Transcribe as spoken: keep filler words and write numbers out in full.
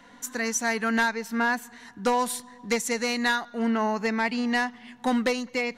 tres aeronaves más, dos de Sedena, uno de Marina, con veinte